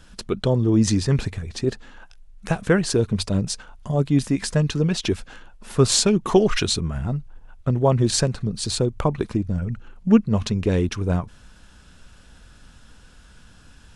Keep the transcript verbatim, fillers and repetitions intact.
but Don Luisi is implicated, that very circumstance argues the extent of the mischief, for so cautious a man, and one whose sentiments are so publicly known, would not engage without